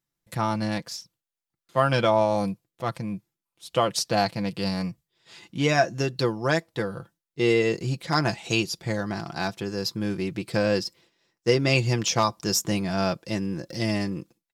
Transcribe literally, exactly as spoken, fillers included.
Connex, burn it all, and fucking start stacking again. Yeah, the director, is, he kind of hates Paramount after this movie because they made him chop this thing up, and and